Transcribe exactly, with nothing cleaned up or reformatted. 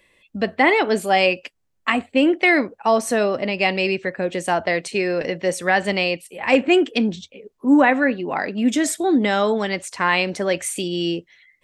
But then it was like, I think they're also, and again, maybe for coaches out there too, if this resonates, I think in whoever you are, you just will know when it's time to like see